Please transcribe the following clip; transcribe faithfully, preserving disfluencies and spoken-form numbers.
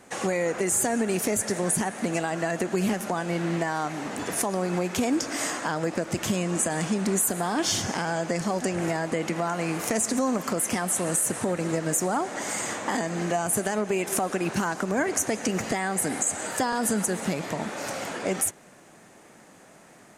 where there's so many festivals happening, and I know that we have one in um, the following weekend. Uh, we've got the Cairns uh, Hindu Samaj. Uh, they're holding uh, their Diwali festival, and of course council is supporting them as well. And uh, so that'll be at Fogarty Park, and we're expecting thousands, thousands of people. It's